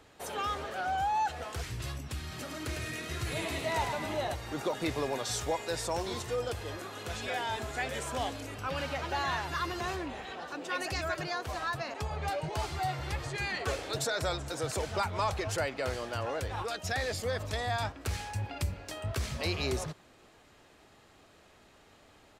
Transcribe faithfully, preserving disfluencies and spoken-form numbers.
We've got people who want to swap their songs. Are you still looking? Yeah, I'm trying to swap. I want to get that. I'm alone. I'm trying to get somebody else to have it. Looks like there's a, there's a sort of black market trade going on now already. We've got Taylor Swift here. He is